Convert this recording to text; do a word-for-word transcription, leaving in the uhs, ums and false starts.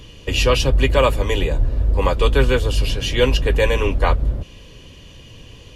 Això s'aplica a la família, com a totes les associacions que tenen un cap.